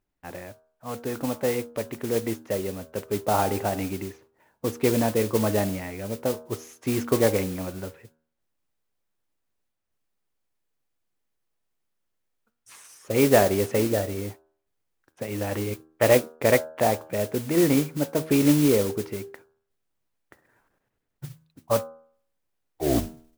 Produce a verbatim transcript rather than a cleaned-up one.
अरे और तेरे को मतलब एक पर्टिकुलर डिश चाहिए, मतलब कोई पहाड़ी खाने की डिश, उसके बिना तेरे को मज़ा नहीं आएगा, मतलब उस चीज़ को क्या कहेंगे मतलब फिर? सही जा रही है, सही जा रही है, सही जा रही है, करेक्ट करेक्ट ट्रैक पे है, तो दिल नहीं मतलब फीलिंग ही है वो कुछ एक। और